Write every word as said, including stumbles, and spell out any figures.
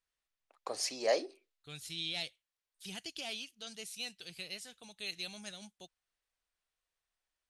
¿Con C I? Con C I. Fíjate que ahí donde siento, es que eso es como que, digamos, me da un poco